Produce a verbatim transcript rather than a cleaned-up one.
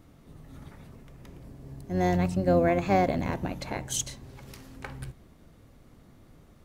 And then I can go right ahead and add my text.